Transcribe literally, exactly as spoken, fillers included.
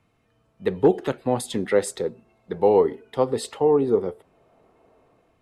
The book that most interested the boy told the stories of the